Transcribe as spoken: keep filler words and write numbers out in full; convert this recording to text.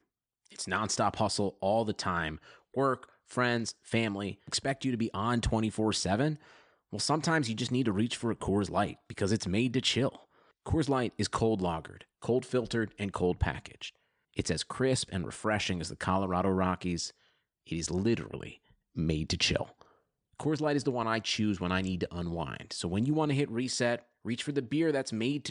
It's nonstop hustle all the time. Work, friends, family, expect you to be on twenty-four seven. Well, sometimes you just need to reach for a Coors Light because it's made to chill. Coors Light is cold lagered, cold filtered, and cold packaged. It's as crisp and refreshing as the Colorado Rockies. It is literally made to chill. Coors Light is the one I choose when I need to unwind. So when you want to hit reset, reach for the beer that's made to